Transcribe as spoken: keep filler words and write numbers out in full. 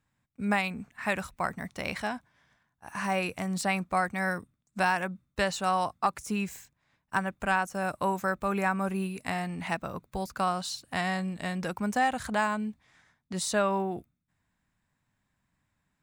mijn huidige partner tegen. Hij en zijn partner waren best wel actief aan het praten over polyamorie en hebben ook podcasts en een documentaire gedaan. Dus zo